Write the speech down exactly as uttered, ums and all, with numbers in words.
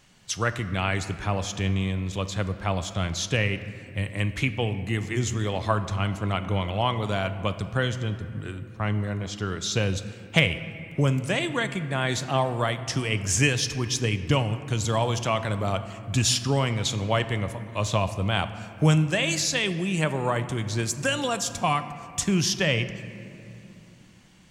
Let's recognize the Palestinians, let's have a Palestine state, and, and people give Israel a hard time for not going along with that, but the president, the prime minister says, hey, when they recognize our right to exist, which they don't, because they're always talking about destroying us and wiping us off the map, when they say we have a right to exist, then let's talk two-state.